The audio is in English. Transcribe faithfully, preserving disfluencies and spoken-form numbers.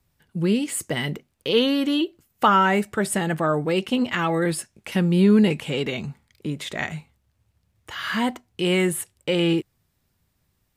We spend eighty-five percent of our waking hours communicating each day. That is a